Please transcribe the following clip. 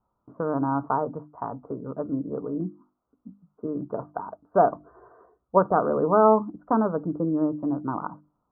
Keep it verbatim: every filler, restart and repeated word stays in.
Sure enough, I just had to immediately do just that. So, worked out really well. It's kind of a continuation of my last